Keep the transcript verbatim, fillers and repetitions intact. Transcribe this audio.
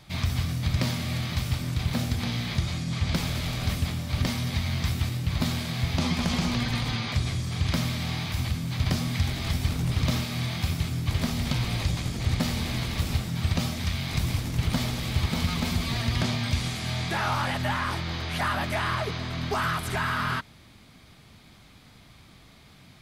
Come again, what's gone?